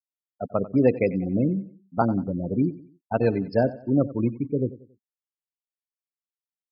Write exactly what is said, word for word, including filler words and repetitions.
A partir d'aquest moment, Banc de Madrid ha realitzat una política de